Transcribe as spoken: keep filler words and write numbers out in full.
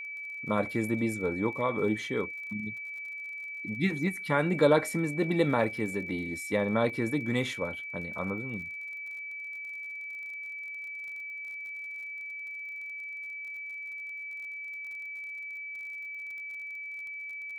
Merkezde biz varız. Yok abi, öyle bir şey yok. Biz, biz kendi galaksimizde bile merkezde değiliz. Yani merkezde güneş var. Hani anladın mı?